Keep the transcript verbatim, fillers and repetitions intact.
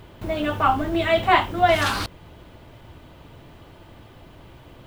ในกระเป๋ามันมี ไอแพด ด้วยอ่ะ